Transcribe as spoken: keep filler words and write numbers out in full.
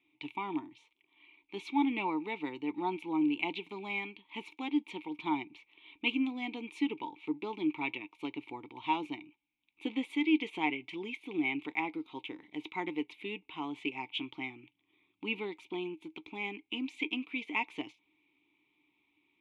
to farmers. The Swannanoa River that runs along the edge of the land has flooded several times, making the land unsuitable for building projects like affordable housing. So the city decided to lease the land for agriculture as part of its Food Policy Action Plan. Weaver explains that the plan aims to increase access